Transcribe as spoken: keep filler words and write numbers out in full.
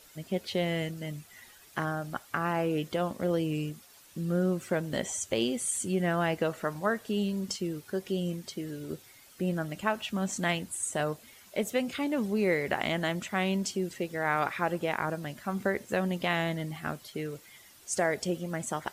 the kitchen, and um, I don't really move from this space. You know, I go from working to cooking to being on the couch most nights. So it's been kind of weird, and I'm trying to figure out how to get out of my comfort zone again and how to start taking myself